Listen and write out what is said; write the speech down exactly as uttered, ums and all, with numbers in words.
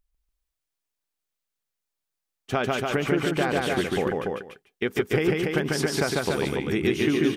Touch, Touch printer, printer status, status report. report. If the page prints successfully, the issue is